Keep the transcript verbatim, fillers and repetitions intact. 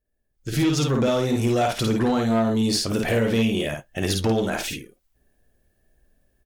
The fields of rebellion he left to the growing armies of the Paravania and his bull nephew.